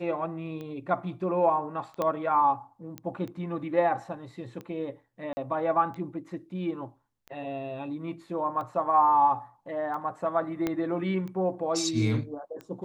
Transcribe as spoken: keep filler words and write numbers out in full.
ogni capitolo ha una storia un pochettino diversa, nel senso che eh, vai avanti un pezzettino. Eh, all'inizio ammazzava, eh, ammazzava gli dei dell'Olimpo, poi sì. adesso